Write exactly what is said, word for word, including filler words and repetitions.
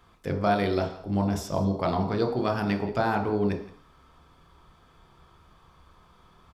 välillä, kun monessa on mukana? Onko joku vähän niin kuin pääduunit